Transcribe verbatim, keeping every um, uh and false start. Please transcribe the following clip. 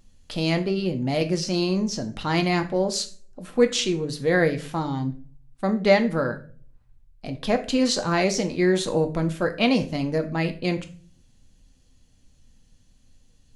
candy and magazines and pineapples, of which she was very fond, from Denver, and kept his eyes and ears open for anything that might interest